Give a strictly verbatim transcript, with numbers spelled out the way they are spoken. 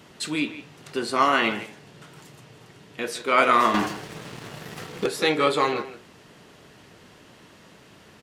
sweet design. It's got, um, this thing goes on the